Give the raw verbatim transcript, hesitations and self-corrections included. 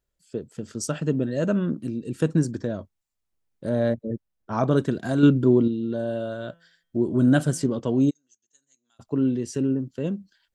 في في, في صحة البني آدم ال- الفتنس بتاعه. آه، عضلة القلب وال آه، والنفس يبقى طويل في كل سلم، فاهم؟